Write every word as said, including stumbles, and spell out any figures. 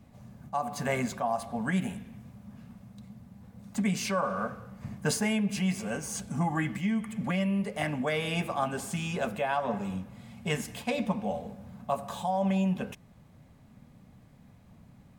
of today's gospel reading. To be sure, the same Jesus who rebuked wind and wave on the Sea of Galilee is capable of calming the